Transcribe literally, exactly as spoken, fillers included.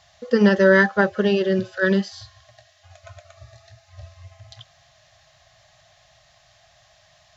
the netherrack by putting it in the furnace.